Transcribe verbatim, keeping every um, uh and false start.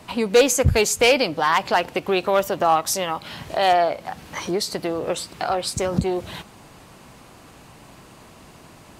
You basically stayed in black, like the Greek Orthodox, you know, uh, used to do or, or still do.